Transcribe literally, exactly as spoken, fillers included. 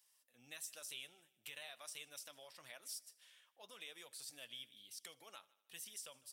nästlas in, grävas in nästan var som helst. Och de lever ju också sina liv i skuggorna, precis som